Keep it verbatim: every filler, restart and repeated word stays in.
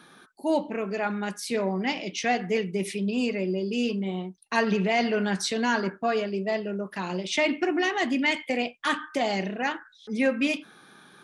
coprogrammazione, e cioè del definire le linee a livello nazionale e poi a livello locale. C'è il problema di mettere a terra gli obiettivi